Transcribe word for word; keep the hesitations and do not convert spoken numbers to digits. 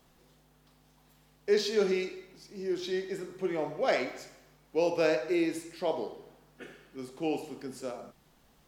issue he, he or she isn't putting on weight, well, there is trouble. There's cause for concern.